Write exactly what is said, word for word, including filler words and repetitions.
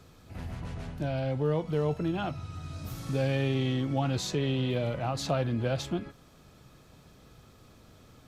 Uh, we're, they're opening up. They want to see uh, outside investment.